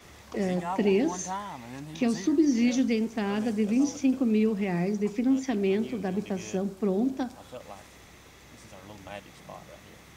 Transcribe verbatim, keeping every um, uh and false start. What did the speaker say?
uh, três, que é o subsídio de entrada de vinte e cinco mil reais de financiamento da habitação pronta